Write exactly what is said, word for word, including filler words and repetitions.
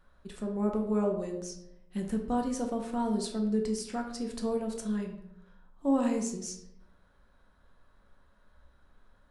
from marble whirlwinds, and the bodies of our fathers from the destructive toil of time. O Isis,